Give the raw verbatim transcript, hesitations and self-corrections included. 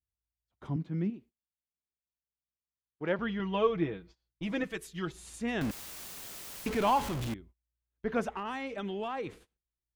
So come to me. Whatever your load is, even if it's your sin, take it off of you. Because I am life.